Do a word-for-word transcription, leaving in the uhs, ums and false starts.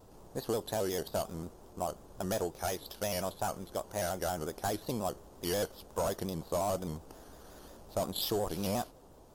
This will tell you if something like a metal cased fan or something's got power going to the casing, like the earth's broken inside and something's shorting out.